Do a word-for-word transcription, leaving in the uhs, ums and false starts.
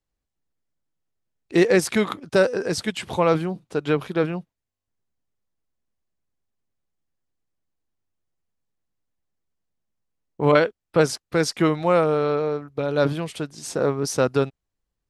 Et est-ce que t'as- est-ce que tu prends l'avion? T'as déjà pris l'avion? Ouais, parce, parce que moi, euh, bah, l'avion, je te dis, ça, ça donne.